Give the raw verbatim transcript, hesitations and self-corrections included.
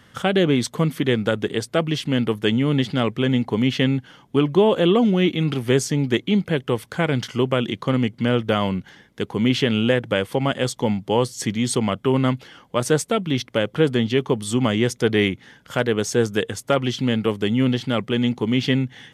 Radebe is confident that the establishment of the new National Planning Commission will go a long way in reversing the impact of current global economic meltdown. The commission, led by former Eskom boss Sidiso Matona, was established by President Jacob Zuma yesterday. Radebe says the establishment of the new National Planning Commission